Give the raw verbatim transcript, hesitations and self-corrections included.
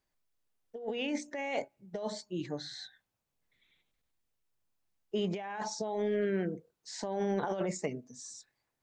Tuviste dos hijos y ya son, son adolescentes.